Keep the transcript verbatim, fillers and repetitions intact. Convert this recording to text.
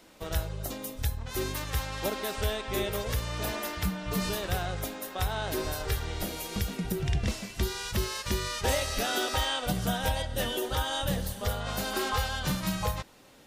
Porque sé que nunca tú serás para mí. Déjame abrazarte una vez más.